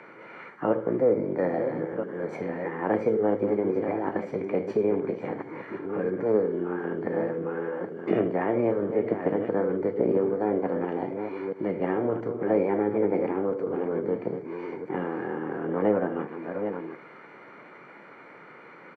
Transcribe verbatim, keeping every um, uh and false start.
அவருக்கு வந்து இந்த சில அரசியல்வாதிகளும் பிடிக்காது, அரசியல் கட்சியிலையும் பிடிக்காது. அவர் வந்து அந்த ஜாதியை வந்துட்டு பிறக்கிறது வந்துட்டு இவங்க தான்ங்கிறதுனால இந்த கிராமத்துக்குள்ளே ஏனாச்சும் இந்த கிராமத்துக்குள்ளே வந்துட்டு நுழைவிடலாம், வரவே நம்ம